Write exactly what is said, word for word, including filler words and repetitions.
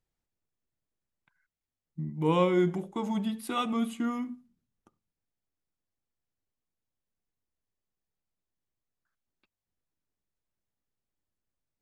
Bah, et pourquoi vous dites ça, monsieur?